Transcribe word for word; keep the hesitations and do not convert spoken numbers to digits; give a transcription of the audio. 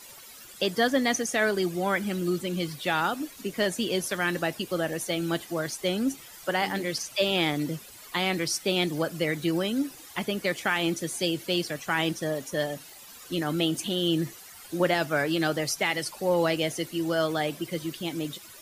it doesn't necessarily warrant him losing his job because he is surrounded by people that are saying much worse things. But I understand, I understand what they're doing. I think they're trying to save face or trying to, to, you know, maintain whatever, you know, their status quo, I guess, if you will, like, because you can't make